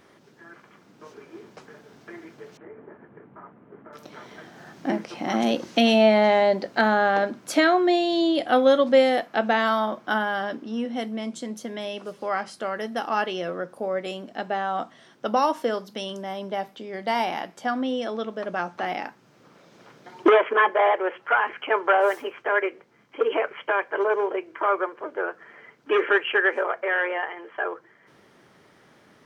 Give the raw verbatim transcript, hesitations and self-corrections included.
Okay, and uh, tell me a little bit about, uh, you had mentioned to me before I started the audio recording about the ball fields being named after your dad. Tell me a little bit about that. Yes, my dad was Price Kimbrough, and he started, he helped start the Little League program for the Buford Sugar Hill area, and so